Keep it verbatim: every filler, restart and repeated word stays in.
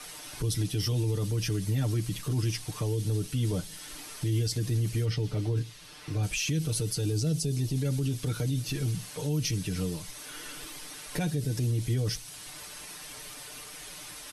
После тяжелого рабочего дня выпить кружечку холодного пива. И если ты не пьешь алкоголь вообще, то социализация для тебя будет проходить очень тяжело. Как это ты не пьешь